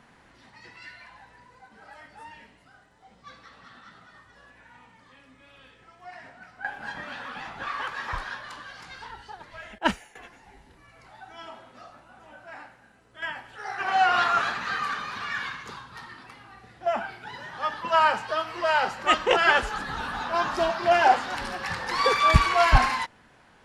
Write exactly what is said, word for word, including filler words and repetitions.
I'm blessed. I'm so blessed. I'm blessed.